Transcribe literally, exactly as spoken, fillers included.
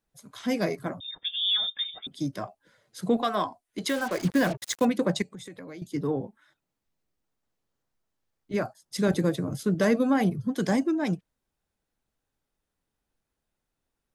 その海外から聞いた。そこかな。一応なんか行くなら口コミとかチェックしといた方がいいけど、いや、違う違う違う。それだいぶ前に、ほんとだいぶ前に